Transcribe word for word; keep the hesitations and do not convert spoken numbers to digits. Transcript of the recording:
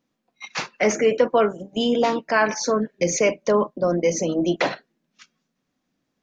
Escrito por Dylan Carlson, excepto donde se indica.